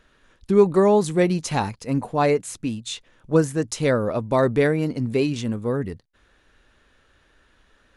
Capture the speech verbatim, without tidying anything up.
Through a girl's ready tact and quiet speech was the terror of barbarian invasion averted.